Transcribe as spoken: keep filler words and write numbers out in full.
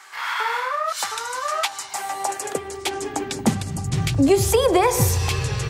You see this?